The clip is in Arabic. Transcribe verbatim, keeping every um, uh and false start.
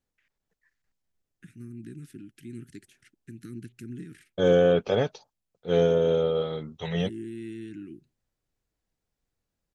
احنا عندنا في الكلين اركتكتشر انت عندك كام لاير؟ آه، تلاتة. آه، دومين. حلو.